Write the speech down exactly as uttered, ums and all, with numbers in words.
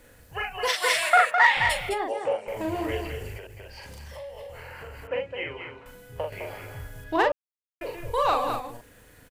Yes. Thank you. What? Whoa.